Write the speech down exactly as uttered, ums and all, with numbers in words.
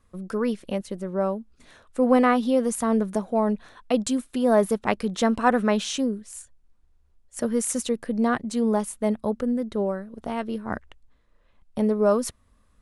of grief," answered the Roe, "for when I hear the sound of the horn, I do feel as if I could jump out of my shoes." So his sister could not do less than open the door with a heavy heart, and the Roe